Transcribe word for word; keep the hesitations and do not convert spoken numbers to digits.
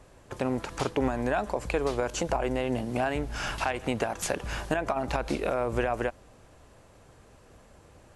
Փրտում են նրանք, ովքեր վերջին տարիներին են միայն հայտնի դարձել։ Նրանք անընդհատ վրա վրա